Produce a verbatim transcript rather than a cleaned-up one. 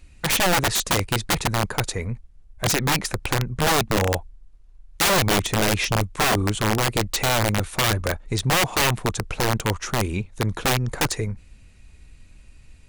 Brushing with a stick is better than cutting, as it makes the plant bleed more. Any mutilation of bruise or ragged tearing of fibre is more harmful to plant or tree than clean cutting.